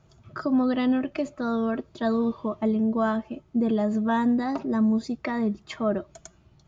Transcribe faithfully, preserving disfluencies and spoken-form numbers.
Como gran orquestador tradujo al lenguaje de las bandas la música del choro.